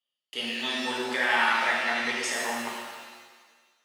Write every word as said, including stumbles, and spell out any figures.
que no involucra prácticamente que se rompa.